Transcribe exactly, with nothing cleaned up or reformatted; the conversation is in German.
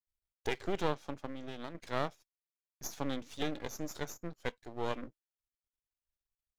Der Köter von Familie Landgraf ist von den vielen Essensresten fett geworden.